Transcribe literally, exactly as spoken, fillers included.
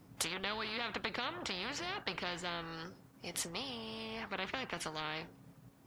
Do you know what you have to become to use that? Because, um, it's me. But I feel like that's a lie.